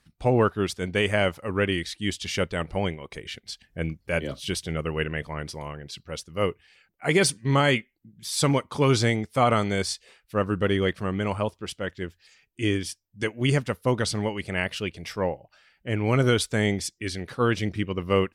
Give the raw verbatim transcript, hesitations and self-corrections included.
poll workers, then they have a ready excuse to shut down polling locations. And that's yeah. just another way to make lines long and suppress the vote. I guess my somewhat closing thought on this for everybody, like from a mental health perspective, is that we have to focus on what we can actually control. And one of those things is encouraging people to vote